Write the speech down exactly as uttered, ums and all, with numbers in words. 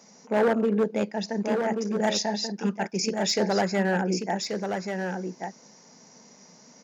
Inclouen biblioteques d'entitats diverses amb participació de la Generalitat.